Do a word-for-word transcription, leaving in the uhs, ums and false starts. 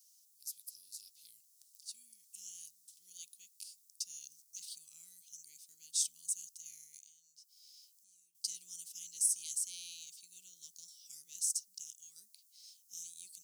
as we close up here? Sure. Uh, really quick, to if you are hungry for vegetables out there and you did want to find a C S A, if you go to local harvest dot org, uh, you can